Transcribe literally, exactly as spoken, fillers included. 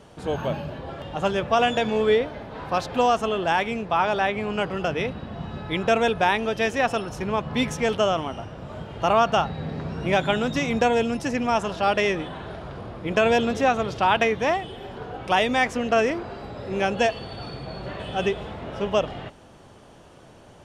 Super. అసలు చెప్పాలంటే movie ఫస్ట్లో అసలు లాగింగ్ బాగా లాగింగ్ ఉన్నట్టుంటుంది, ఇంటర్వెల్ బ్యాంగ్ వచ్చేసి అసలు సినిమా పీక్స్కి వెళ్తుంది అనమాట. తర్వాత ఇంక అక్కడ నుంచి ఇంటర్వెల్ నుంచి సినిమా అసలు స్టార్ట్ అయ్యేది. ఇంటర్వెల్ నుంచి అసలు స్టార్ట్ అయితే క్లైమాక్స్ ఉంటుంది ఇంకంతే. అది సూపర్.